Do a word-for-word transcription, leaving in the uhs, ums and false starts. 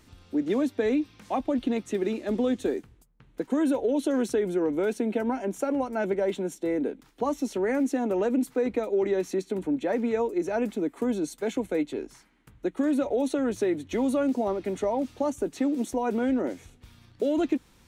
with U S B, iPod connectivity and Bluetooth. The Cruiser also receives a reversing camera and satellite navigation as standard. Plus, a surround sound eleven speaker audio system from J B L is added to the Cruiser's special features. The Cruiser also receives dual zone climate control plus the tilt and slide moonroof. All the